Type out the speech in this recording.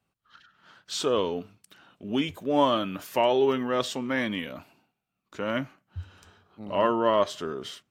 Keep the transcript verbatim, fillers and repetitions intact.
So, week one following WrestleMania, okay? Mm-hmm. Our rosters.